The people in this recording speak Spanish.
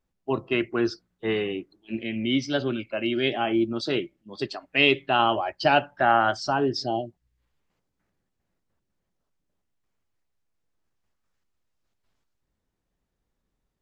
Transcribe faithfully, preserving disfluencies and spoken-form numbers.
porque pues eh, en, en islas o en el Caribe hay, no sé, no sé, champeta, bachata, salsa.